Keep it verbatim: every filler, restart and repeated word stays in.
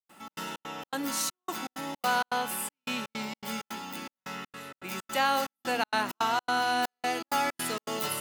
unsure who I'll see. These doubts that I hide are so